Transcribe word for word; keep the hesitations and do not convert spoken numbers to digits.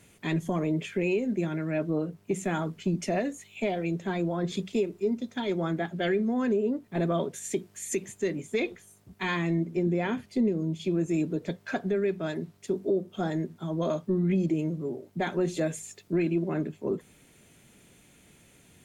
and Foreign Trade, the Honorable Isal Peters, here in Taiwan. She came into Taiwan that very morning at about six, six thirty-six. And in the afternoon, she was able to cut the ribbon to open our reading room. That was just really wonderful.